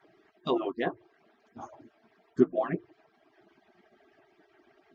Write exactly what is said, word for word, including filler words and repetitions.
Hello again. Uh, good morning.